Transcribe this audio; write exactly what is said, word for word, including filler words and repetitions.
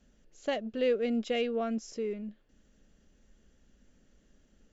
Set blue in J one soon.